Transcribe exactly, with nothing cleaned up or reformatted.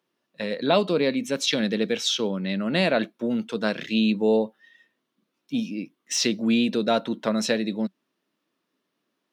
eh, l'autorealizzazione delle persone non era il punto d'arrivo i, seguito da tutta una serie di con-